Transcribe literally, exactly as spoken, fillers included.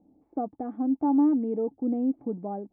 सप्ताहन्तमा मेरो कुनै फुटबल